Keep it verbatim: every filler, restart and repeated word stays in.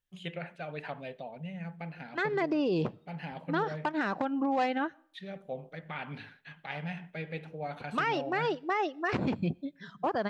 คิดว่าจะเอาไปทำอะไรต่อเนี่ยครับปัญหาคนรวยนั่นน่ะดิปัญหาคนรเนาะวยปัญหาคนรวยเนาะเชื่อผมไปปั่นไปไหมไปไปทัวร์คาสิไม่โนไหมไม่ไม่ไม่โอ้แต่ใน